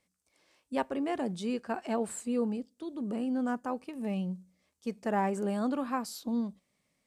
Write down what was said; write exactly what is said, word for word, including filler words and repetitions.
E a primeira dica é o filme Tudo Bem no Natal que Vem, que traz Leandro Hassum